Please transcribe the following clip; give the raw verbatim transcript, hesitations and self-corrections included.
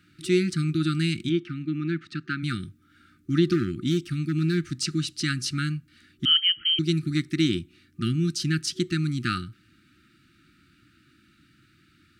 일주일 정도 전에 이 경고문을 붙였다며 우리도 이 경고문을 붙이고 싶지 않지만 외국인 고객들이 너무 지나치기 때문이다.